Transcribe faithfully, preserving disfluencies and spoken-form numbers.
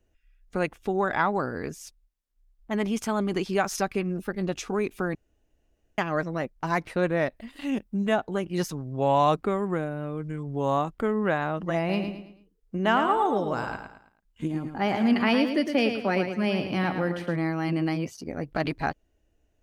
for like four hours. And then he's telling me that he got stuck in freaking Detroit for hours. I'm like, I couldn't. No, like you just walk around and walk around. Right? Like, no. no. Yeah. I, I mean, I used to take flights. My aunt worked for an airline, and I used to get like buddy pass